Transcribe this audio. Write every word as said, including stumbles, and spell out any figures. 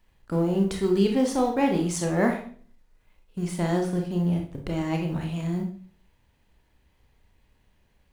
Going to leave us already, sir? He says, looking at the bag in my hand.